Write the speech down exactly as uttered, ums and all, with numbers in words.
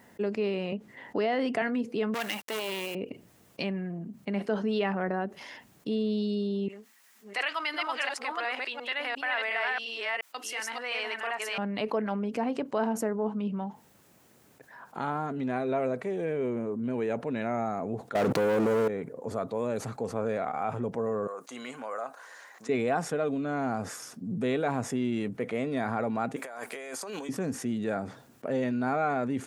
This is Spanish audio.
lo que voy a dedicar mi tiempo en este en, en estos días, ¿verdad? Y te recomiendo mucho que pruebes Pinterest para ver ahí opciones de decoración económicas y que puedas hacer vos mismo. Ah, mira, la verdad que me voy a poner a buscar todo lo de, o sea, todas esas cosas de hazlo por ti mismo, ¿verdad? Llegué a hacer algunas velas así pequeñas, aromáticas, que son muy sencillas, eh, nada difícil.